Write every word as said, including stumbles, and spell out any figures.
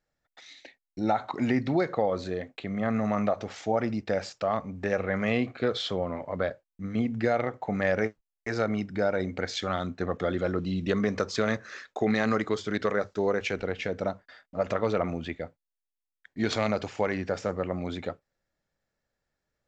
La, le due cose che mi hanno mandato fuori di testa del remake sono, vabbè, Midgar, come resa Midgar è impressionante proprio a livello di, di ambientazione, come hanno ricostruito il reattore, eccetera, eccetera. L'altra cosa è la musica. Io sono andato fuori di testa per la musica.